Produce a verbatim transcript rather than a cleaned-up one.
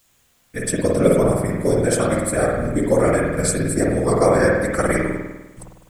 Etxeko telefono finkoen desagertzeak mugikorraren presentzia mugagabe ekarri du.